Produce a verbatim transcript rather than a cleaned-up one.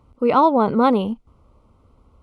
We all want money.